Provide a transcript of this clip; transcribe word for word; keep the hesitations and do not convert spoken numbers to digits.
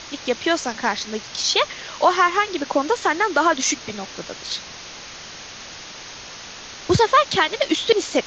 yapıyorsan karşındaki kişiye, o herhangi bir konuda senden daha düşük bir noktadadır. Bu sefer kendini üstün hisset